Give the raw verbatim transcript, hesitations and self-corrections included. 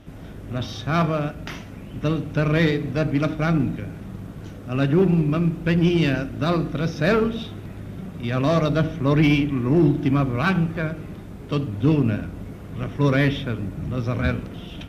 La saba del terrer de Vilafranca a la llum m'empenyia d'altres cels i a l'hora de florir l'última blanca tot d'una refloreixen les arrels.